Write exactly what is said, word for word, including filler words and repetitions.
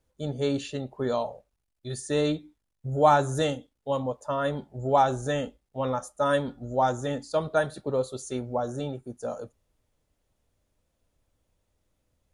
in Haitian Creole. You say voisin one more time, voisin one last time, voisin. Sometimes you could also say voisine if it's a if